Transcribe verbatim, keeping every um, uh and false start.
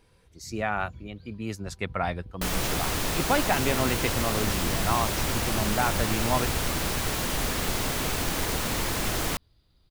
sia clienti business che private, come dicevamo. E poi cambiano le tecnologie, no? C'è tutta un'ondata di nuove